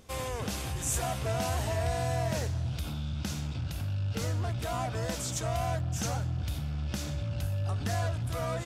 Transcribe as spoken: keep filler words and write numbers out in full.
It's up ahead in my garbage truck, truck. I'll never throw you.